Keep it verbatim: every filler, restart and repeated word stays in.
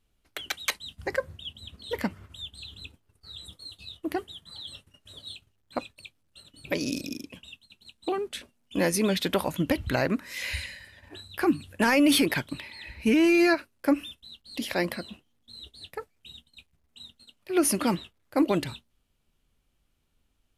Na komm. Na komm. Na komm. Hopp. Und? Na, sie möchte doch auf dem Bett bleiben. Komm. Nein, nicht hinkacken. Hier, komm. Dich reinkacken. Komm. Los, komm. Komm runter.